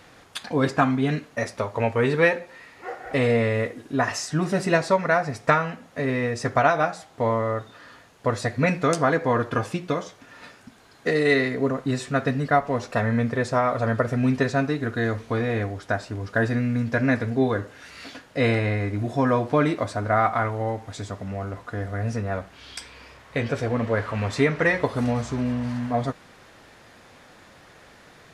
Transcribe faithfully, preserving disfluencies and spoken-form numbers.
o es también esto. Como podéis ver, eh, las luces y las sombras están eh, separadas por, por segmentos, ¿vale? Por trocitos. Eh, bueno, y es una técnica pues que a mí me interesa, o sea, me parece muy interesante y creo que os puede gustar. Si buscáis en internet, en Google, eh, dibujo low poly, os saldrá algo, pues eso, como los que os he enseñado. Entonces, bueno, pues como siempre, cogemos un... Vamos a...